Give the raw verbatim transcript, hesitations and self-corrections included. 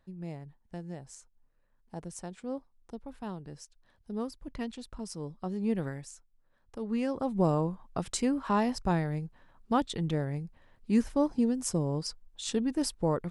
man than this, that the central, the profoundest, the most portentous puzzle of the universe, the wheel of woe of two high-aspiring, much-enduring, youthful human souls, should be the sport of